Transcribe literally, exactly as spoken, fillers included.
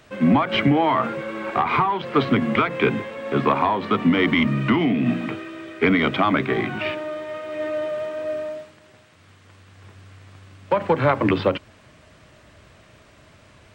Much more. A house that's neglected is the house that may be doomed in the atomic age. What would happen to such